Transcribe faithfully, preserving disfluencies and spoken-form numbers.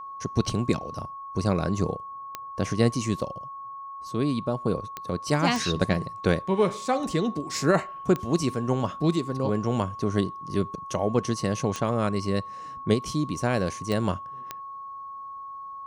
是不停表的，不像篮球，但时间继续走，所以一般会有叫加时的概念。对，不不，伤停补时会补几分钟嘛？补几分钟？五分钟嘛，就是就着不之前受伤啊那些没踢比赛的时间嘛。